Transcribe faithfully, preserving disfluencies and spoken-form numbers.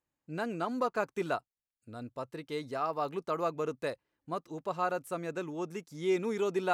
ನಂಗ್ ನಂಬಕ್ಕಾಗ್ತಿಲ್ಲ! ನನ್ ಪತ್ರಿಕೆ ಯಾವಾಗ್ಲೂ ತಡ್ವಾಗ್ ಬರುತ್ತೆ ಮತ್ ಉಪಹಾರದ್ ಸಮ್ಯದಲ್ ಓದ್ಲಿಕ್ ಏನೂ ಇರೋದಿಲ್ಲ.